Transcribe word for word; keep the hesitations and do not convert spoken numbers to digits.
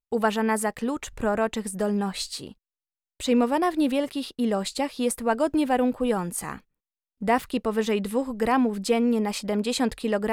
uważana za klucz proroczych zdolności. Przyjmowana w niewielkich ilościach jest łagodnie warunkująca. Dawki powyżej dwóch gramów dziennie na siedemdziesiąt kilogramów